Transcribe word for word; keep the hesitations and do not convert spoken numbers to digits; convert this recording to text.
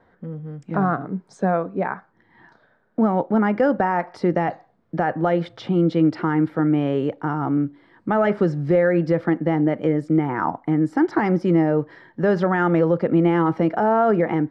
Mm-hmm. Yeah. Um, so, yeah. Well, when I go back to that, that life-changing time for me, um, my life was very different then than it is now. And sometimes, you know, those around me look at me now and think, oh, you're empty.